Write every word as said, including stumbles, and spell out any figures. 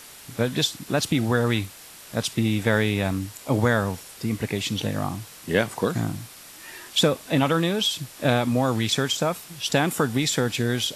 But just let's be wary. Let's be very um, aware of the implications later on. Yeah, of course. Uh, so in other news, uh, more research stuff. Stanford researchers